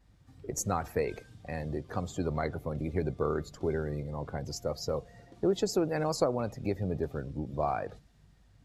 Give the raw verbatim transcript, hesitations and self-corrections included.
it's not fake. And it comes through the microphone. You can hear the birds twittering and all kinds of stuff. So it was just, and also I wanted to give him a different vibe.